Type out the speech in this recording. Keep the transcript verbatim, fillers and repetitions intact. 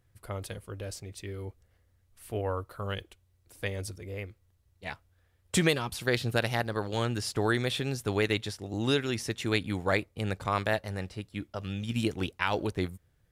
of content for Destiny two for current fans of the game. Yeah. Two main observations that I had. Number one, the story missions, the way they just literally situate you right in the combat and then take you immediately out with a